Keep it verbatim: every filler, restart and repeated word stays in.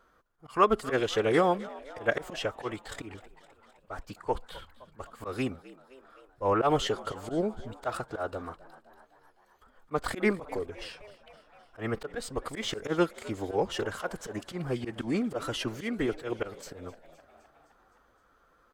אנחנו לא בטבריה של היום, אלא איפה שהכל התחיל, בעתיקות, בקברים, בעולם אשר קברו מתחת לאדמה. מתחילים בקודש. אני מטפס בכביש של עבר קברו של אחד הצדיקים הידועים והחשובים ביותר בארצנו.